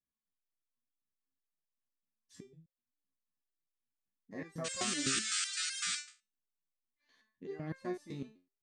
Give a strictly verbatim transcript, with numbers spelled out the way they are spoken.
Sim, exatamente. Eu acho assim.